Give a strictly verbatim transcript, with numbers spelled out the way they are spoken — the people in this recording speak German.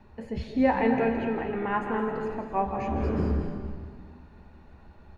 es sich hier eindeutig um eine Maßnahme des Verbraucherschutzes.